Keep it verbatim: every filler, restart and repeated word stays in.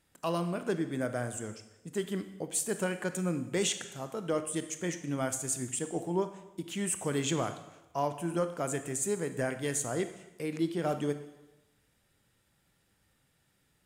alanları da birbirine benziyor. Nitekim Opiste tarikatının beş kıtada dört yüz yetmiş beş üniversitesi ve yüksekokulu, iki yüz koleji var. altı yüz dört gazetesi ve dergiye sahip, elli iki radyo ve